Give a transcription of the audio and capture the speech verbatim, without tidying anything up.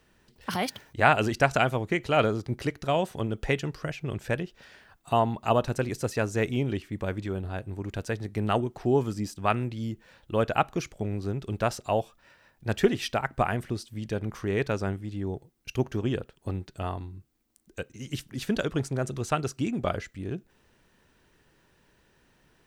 Ach echt? Ja, also ich dachte einfach, okay, klar, da ist ein Klick drauf und eine Page-Impression und fertig. Um, aber tatsächlich ist das ja sehr ähnlich wie bei Videoinhalten, wo du tatsächlich eine genaue Kurve siehst, wann die Leute abgesprungen sind und das auch natürlich stark beeinflusst, wie dann ein Creator sein Video strukturiert. Und um, ich, ich finde da übrigens ein ganz interessantes Gegenbeispiel.